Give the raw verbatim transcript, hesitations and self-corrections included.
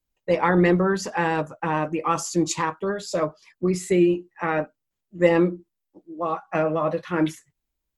They are members of uh, the Austin chapter, so we see uh, them a lot, a lot of times